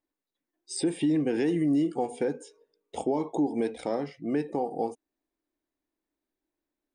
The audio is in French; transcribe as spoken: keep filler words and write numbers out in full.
Ce film réunit en fait trois courts-métrages mettant en